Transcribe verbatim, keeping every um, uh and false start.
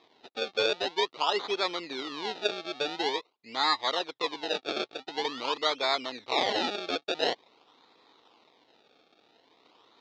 ಬೆಳಗ್ಗೆ ಕಾಯಿಸಿರೋ ಮಂದಿ ಮ್ಯೂಸಿಯಂಗೆ ಬಂದು ನಾ ಹೊರಗೆ ತೆಗೆದಿರೋ ಕಲಾಕೃತಿಗಳನ್ನು ನೋಡಿದಾಗ ನಂಗೆ ಬಹಳ